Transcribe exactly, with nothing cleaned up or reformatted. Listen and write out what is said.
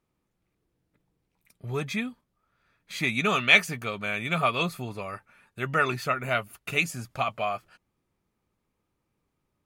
Would you? Shit, you know in Mexico, man, you know how those fools are. They're barely starting to have cases pop off.